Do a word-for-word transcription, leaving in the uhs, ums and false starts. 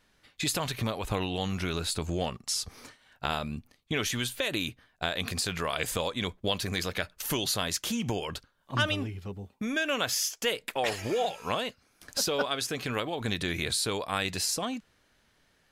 she started to come out with her laundry list of wants. Um, you know, she was very uh, inconsiderate, I thought, you know, wanting things like a full-size keyboard. Unbelievable. I mean, moon on a stick or what, right? So I was thinking, right, what are we going to do here? So I decided